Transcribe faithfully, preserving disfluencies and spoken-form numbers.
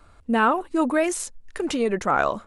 Now, Your Grace, continue the trial.